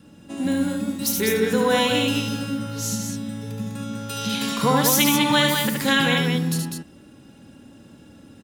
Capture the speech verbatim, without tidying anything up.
Moves through the waves, coursing with the current.